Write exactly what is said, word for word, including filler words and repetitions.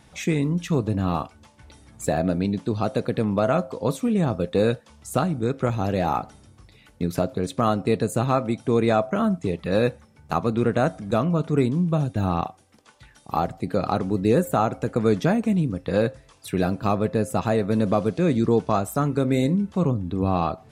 ක්ෂයෙන් චෝදනා. සෑම මිනිත්තු හතකටම වරක් ඔස්ට්‍රේලියාවට සයිබර් ප්‍රහාරයක්. නිව් සවුත් වෙල්ස් ප්‍රාන්තයට සහ වික්ටෝරියා ප්‍රාන්තයට තවදුරටත් ගම් වතුරින් බාධා. ආර්ථික අර්බුදය සාර්ථකව ජය ගැනීමට ශ්‍රී ලංකාවට සහාය වන බවට යුරෝපා සංගමයෙන් පොරොන්දුවක්.